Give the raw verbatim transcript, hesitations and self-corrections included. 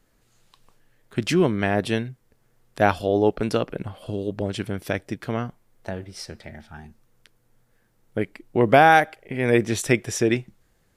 Could you imagine that hole opens up and a whole bunch of infected come out? That would be so terrifying. Like, we're back, and they just take the city.